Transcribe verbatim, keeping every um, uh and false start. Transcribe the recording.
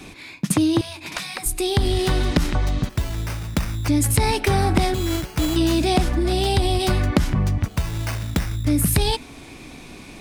T S D. Just take all them repeatedly. The